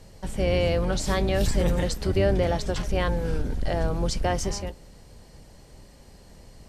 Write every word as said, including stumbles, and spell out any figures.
Hace unos años en un estudio donde las dos hacían eh, música de sesión.